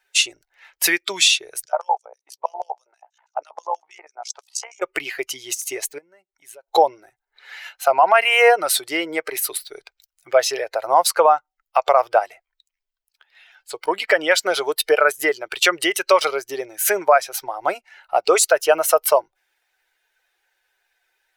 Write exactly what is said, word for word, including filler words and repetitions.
мужчин. Цветущая, здоровая, избалованная, она была уверена, что все ее прихоти естественны и законны. Сама Мария на суде не присутствует. Василия Тарновского оправдали. Супруги, конечно, живут теперь раздельно, причем дети тоже разделены. Сын Вася с мамой, а дочь Татьяна с отцом.